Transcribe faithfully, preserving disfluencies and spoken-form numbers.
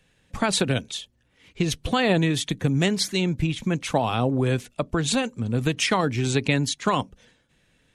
precedents. His plan is to commence the impeachment trial with a presentment of the charges against Trump.